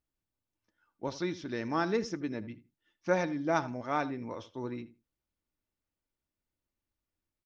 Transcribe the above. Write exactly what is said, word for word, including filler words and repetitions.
وصي سليمان ليس بنبي، فهل الله مغال وأسطوري؟